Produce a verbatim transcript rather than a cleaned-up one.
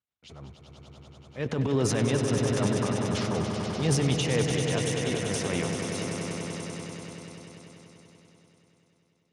Это было заметно потому, как он шел, не замечая препятствий на своем пути.